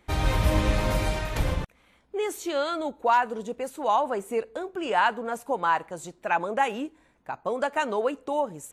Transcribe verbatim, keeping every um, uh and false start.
Neste ano, o quadro de pessoal vai ser ampliado nas comarcas de Tramandaí, Capão da Canoa e Torres,